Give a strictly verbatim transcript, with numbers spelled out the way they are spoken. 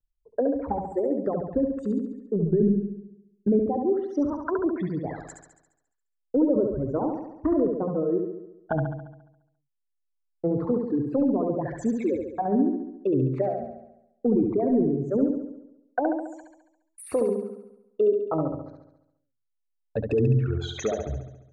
E français dans petit ou menu, mais sa bouche sera un peu plus ouverte. On le représente par le symbole E. On trouve ce son dans les articles un et the, ou les terminaisons us, faux et on. A dangerous dragon.